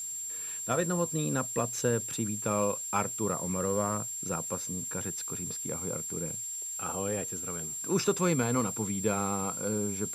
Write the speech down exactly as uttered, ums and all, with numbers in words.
Dávid Novotný na place přivítal Artura Omarova, zápasníka řecko-římský. Ahoj, Arture. Ahoj, já tě zdravím. Už to tvoje jméno napovídá, že